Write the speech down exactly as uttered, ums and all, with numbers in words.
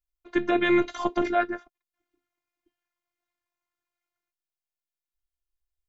تبدأ بإن أنت تخطط لأهدافك.